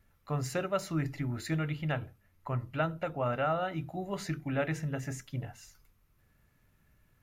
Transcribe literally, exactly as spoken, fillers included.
Conserva su distribución original, con planta cuadrada y cubos circulares en las esquinas.